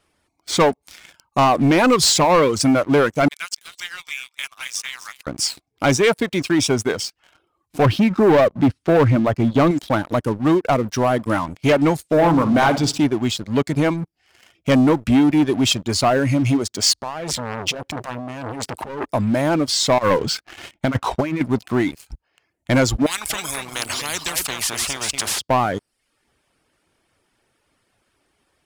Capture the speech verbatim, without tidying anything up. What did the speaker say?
So, uh, man of sorrows in that lyric, I mean, that's clearly an Isaiah reference. Isaiah fifty-three says this, "For he grew up before him like a young plant, like a root out of dry ground. He had no form or majesty that we should look at him. He had no beauty that we should desire him. He was despised and rejected by man." Here's the quote, "a man of sorrows and acquainted with grief. And as one from whom men hide their faces, he was despised."